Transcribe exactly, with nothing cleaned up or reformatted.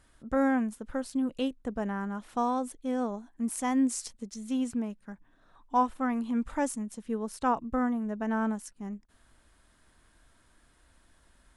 Burns, the person who ate the banana, falls ill and sends to the disease maker, offering him presents if he will stop burning the banana skin.